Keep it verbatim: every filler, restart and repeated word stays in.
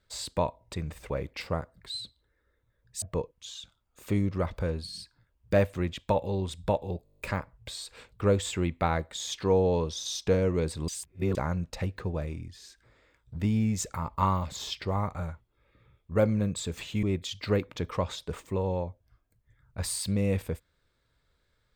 spot in Thway tracks. Butts, food wrappers, beverage bottles, bottle caps, grocery bags, straws, stirrers, and takeaways. These are our strata, remnants of huage draped across the floor, a smear for